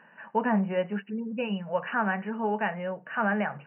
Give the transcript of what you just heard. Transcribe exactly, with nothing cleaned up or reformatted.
我感觉就是那部电影，我看完之后，我感觉看完两天